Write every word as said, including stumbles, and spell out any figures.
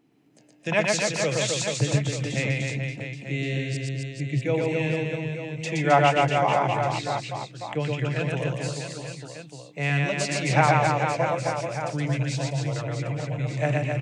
The next approach that you can take is you could go into your actual projects, go into your envelopes, and let's say you have three weeks, whatever, edit